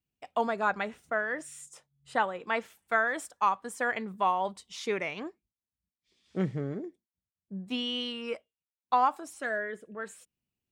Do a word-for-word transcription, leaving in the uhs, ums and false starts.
oh my God, my first, Shelly, my first officer-involved shooting. Mm-hmm. The officers were